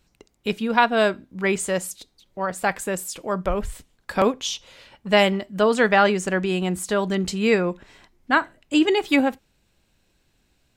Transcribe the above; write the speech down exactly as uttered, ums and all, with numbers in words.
If you have a racist or a sexist or both coach, then those are values that are being instilled into you. Not even if you have